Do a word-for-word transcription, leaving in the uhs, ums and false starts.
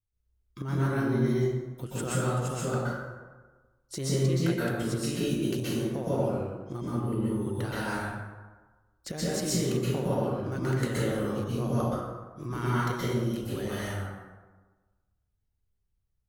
Man enini ocwak ocwak ceng tye ka tuc ki i kin pol ma bulu tar cal ceng ki pol ma kiketo i bok ma teng iwero.